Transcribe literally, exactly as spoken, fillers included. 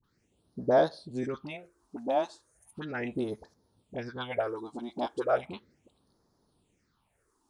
Dash zero तीन dash फिर ninety eight ऐसे करके डालोगे। फिर कैप्चा डाल के